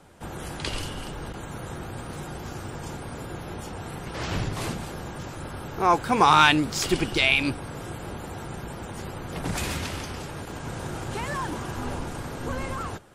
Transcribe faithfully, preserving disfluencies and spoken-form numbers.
Oh, come on, stupid game.